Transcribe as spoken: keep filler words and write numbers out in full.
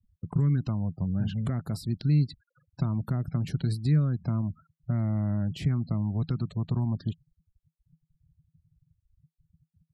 Кроме там, вот, там, знаешь, mm-hmm. как осветлить, там, как там что-то сделать, там, э, чем там вот этот вот ром отличается.